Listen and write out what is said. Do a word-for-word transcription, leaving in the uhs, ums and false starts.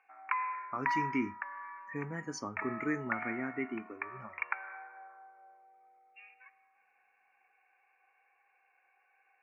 เอาจริงดิเธอน่าจะสอนคุณเรื่องมารยาทได้ดีกว่านี้หน่อย